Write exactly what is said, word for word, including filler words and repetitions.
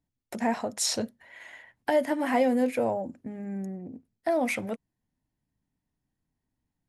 不太好吃。而且他们还有那种，嗯，那种什么